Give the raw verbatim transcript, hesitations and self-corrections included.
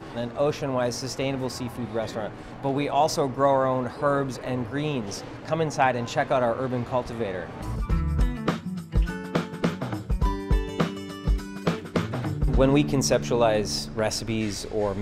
an ocean-wise sustainable seafood restaurant, but we also grow our own herbs and greens. Come inside and check out our urban cultivator. When we conceptualize recipes or